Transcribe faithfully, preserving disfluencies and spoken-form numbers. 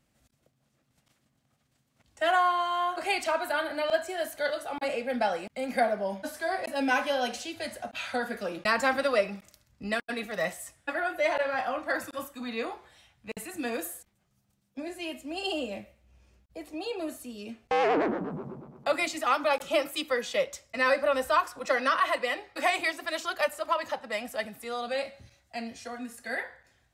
Ta-da! Okay, top is on. Now let's see how the skirt looks on my apron belly. Incredible. The skirt is immaculate. Like, she fits perfectly. Now time for the wig. No need for this. Everyone say hi to my own personal Scooby-Doo. This is Moose. Moosey, it's me. It's me, Moosey. Okay, she's on, but I can't see for shit. And now we put on the socks, which are not a headband. Okay, here's the finished look. I'd still probably cut the bangs so I can see a little bit and shorten the skirt.